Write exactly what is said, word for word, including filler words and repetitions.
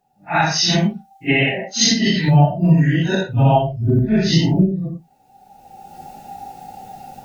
action est typiquement conduite dans de petits groupes